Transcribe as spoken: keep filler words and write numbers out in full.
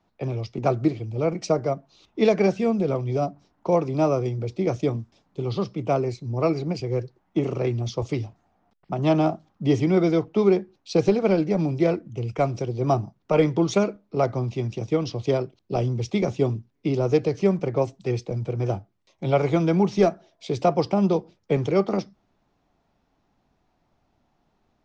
en el Hospital Virgen de la Rixaca y la creación de la Unidad Coordinada de Investigación de los Hospitales Morales Meseguer y Reina Sofía. Mañana, diecinueve de octubre, se celebra el Día Mundial del Cáncer de Mama para impulsar la concienciación social, la investigación y la detección precoz de esta enfermedad. En la región de Murcia se está apostando, entre otras